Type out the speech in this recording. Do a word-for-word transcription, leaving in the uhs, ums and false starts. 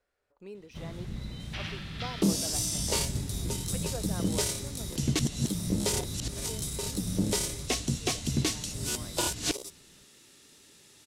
Mind zsenik, akik bárhol bevetnek el, vagy igazából nem nagyon